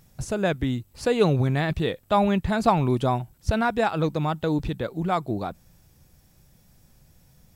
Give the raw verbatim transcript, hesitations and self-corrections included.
ဆက်လက်ပြီးစက်ရုံဝန်ထမ်းအဖြစ်တာဝန်ထမ်းဆောင်လိုကြောင်းဆန္ဒပြအလုပ်သမားတအုပ်ဖြစ်တဲ့ဦးလှကိုက